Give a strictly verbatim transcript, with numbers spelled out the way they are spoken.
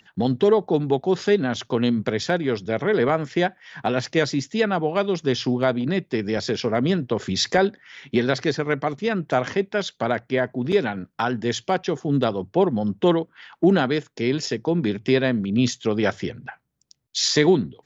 Montoro convocó cenas con empresarios de relevancia a las que asistían abogados de su gabinete de asesoramiento fiscal y en las que se repartían tarjetas para que acudieran al despacho fundado por Montoro una vez que él se convirtiera en ministro de Hacienda. Segundo,